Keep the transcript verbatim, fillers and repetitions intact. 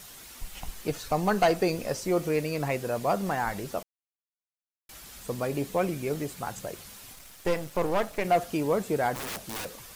If someone typing S E O training in Hyderabad, my ad is up. So by default you give this match right. Then for what kind of keywords your ad will appear?